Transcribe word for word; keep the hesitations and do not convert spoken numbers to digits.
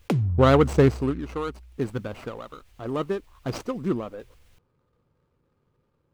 where I would say Salute Your Shorts is the best show ever. I loved it. I still do love it.